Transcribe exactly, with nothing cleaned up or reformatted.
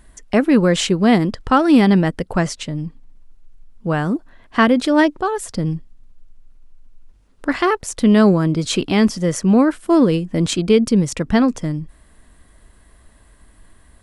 Everywhere she went, Pollyanna met the question, "Well, how did you like Boston?" Perhaps to no one did she answer this more fully than she did to Mister Pendleton.